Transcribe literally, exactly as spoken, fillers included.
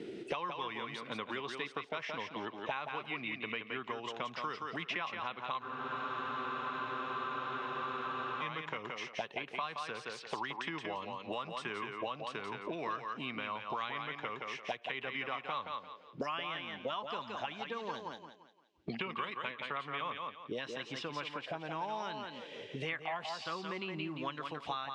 Keller Williams and the Real Estate Professionals Group have what you need to make your goals come true. Reach out and have a conversation. Coach at eight five six, three two one, one two one two or email Brian McCoach at K W dot com. Brian, welcome. How you doing? I'm doing great. Thanks for having me on. Yes, thank you so much for coming on. There are so many new wonderful podcasts.